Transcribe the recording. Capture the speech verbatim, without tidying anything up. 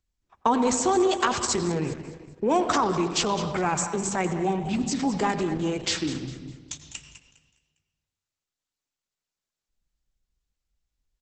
On a sunny afternoon, one cow dey chop grass inside one beautiful garden near tree.